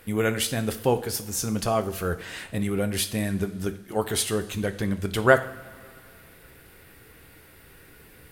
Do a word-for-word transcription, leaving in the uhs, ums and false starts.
You would understand the focus of the cinematographer, and you would understand the, the orchestra conducting of the director.